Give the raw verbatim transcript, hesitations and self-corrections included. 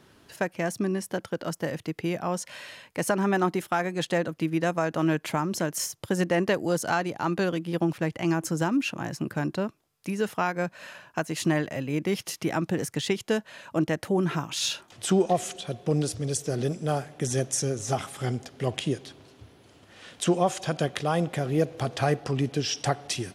Verkehrsminister tritt aus der F D P aus. Gestern haben wir noch die Frage gestellt, ob die Wiederwahl Donald Trumps als Präsident der U S A die Ampelregierung vielleicht enger zusammenschweißen könnte. Diese Frage hat sich schnell erledigt. Die Ampel ist Geschichte und der Ton harsch. Zu oft hat Bundesminister Lindner Gesetze sachfremd blockiert. Zu oft hat er kleinkariert parteipolitisch taktiert.